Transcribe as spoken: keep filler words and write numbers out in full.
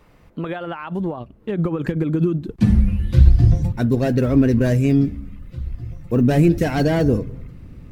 magaalada Caabudwaaq ee gobolka Galgaduud. Cabduqaadir Cumar Ibraahim, warbaahinta Cadaado.